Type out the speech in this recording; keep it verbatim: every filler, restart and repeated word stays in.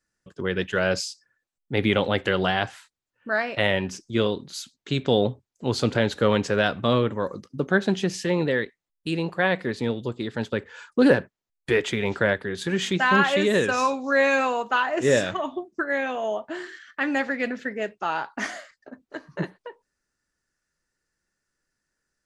the way they dress. Maybe you don't like their laugh. Right. And you'll people will sometimes go into that mode where the person's just sitting there eating crackers, and you'll look at your friends like, look at that bitch eating crackers. Who does she that think she is? That is so real. That is yeah. so real. I'm never going to forget that.